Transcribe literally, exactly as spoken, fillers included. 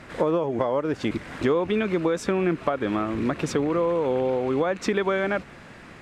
O dos, a favor de Chile. Yo opino que puede ser un empate, más, más que seguro, o igual Chile puede ganar.